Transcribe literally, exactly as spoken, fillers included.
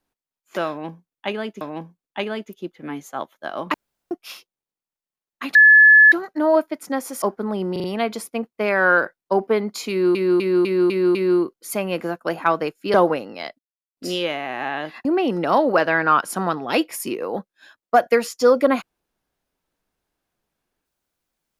So I like to I like to keep to myself though. I think I don't know if it's necessarily openly mean. I just think they're open to, to, to, to saying exactly how they feel showing it. Yeah. You may know whether or not someone likes you, but they're still going to